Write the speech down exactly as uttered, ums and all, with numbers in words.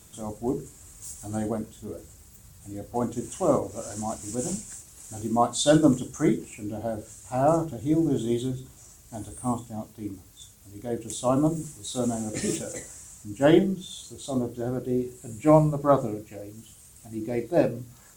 twelve would, and they went to it. And he appointed twelve that they might be with him, that he might send them to preach and to have power to heal diseases and to cast out demons. And he gave to Simon the surname of Peter, and James, the son of Zebedee, and John, the brother of James, and he gave them